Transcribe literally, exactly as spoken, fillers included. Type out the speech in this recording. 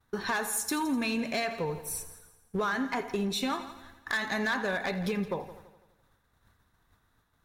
has two main airports, one at Incheon and another at Gimpo.